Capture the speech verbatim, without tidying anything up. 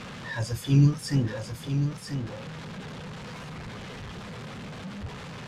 As a female singer, as a female singer.